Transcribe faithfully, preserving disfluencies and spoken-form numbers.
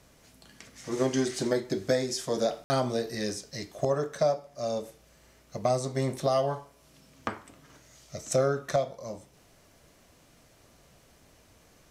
What we're going to do is to make the base for the omelet is a quarter cup of garbanzo bean flour, a third cup of